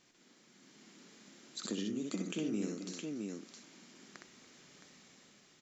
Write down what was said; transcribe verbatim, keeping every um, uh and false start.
скажи мне комплимент